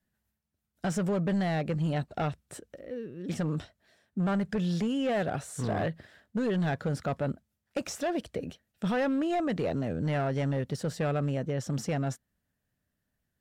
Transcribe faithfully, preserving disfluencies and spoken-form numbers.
Alltså vår benägenhet att liksom manipuleras mm. där, då är den här kunskapen extra viktig. För har jag med mig det nu när jag ger mig ut i sociala medier som senast